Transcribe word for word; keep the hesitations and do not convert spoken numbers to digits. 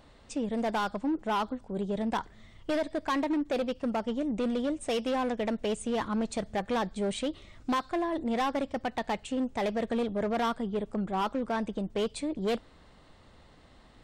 இருந்ததாகவும் ராகுல் கூறியிருந்தார். இதற்கு கண்டனம் தெரிவிக்கும் வகையில் தில்லியில் செய்தியாளர்களிடம் பேசிய அமைச்சர் பிரகலாத் ஜோஷி, மக்களால் நிராகரிக்கப்பட்ட கட்சியின் தலைவர்களில் ஒருவராக இருக்கும் ராகுல் காந்தியின் பேச்சு